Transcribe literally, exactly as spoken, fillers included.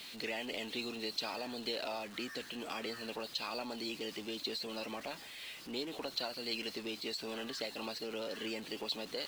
Grand entry గురించి చాలామంది D thirteen audience అందరూ కూడా చాలామంది ఈగరైతే వెయిట్ చేస్తూ ఉన్నారన్నమాట. నేను కూడా చాలాసార్లు ఈగరైతే వెయిట్ చేస్తూ ఉన్నానండి శేఖర్ మాస్టర్ రీ ఎంట్రీ కోసం అయితే.